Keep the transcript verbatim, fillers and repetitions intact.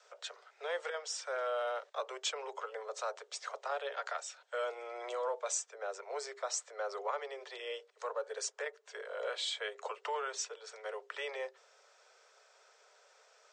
Noi vrem să aducem lucrurile învățate peste hotare acasă. În Europa se stimează muzica, se stimează oamenii între ei, e vorba de respect și cultură, să le sunt mereu pline.